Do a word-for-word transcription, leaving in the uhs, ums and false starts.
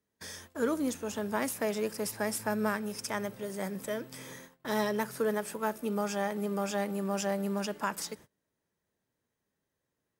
Również, proszę Państwa, jeżeli ktoś z Państwa ma niechciane prezenty, na które na przykład nie może, nie może, nie może, nie może patrzeć,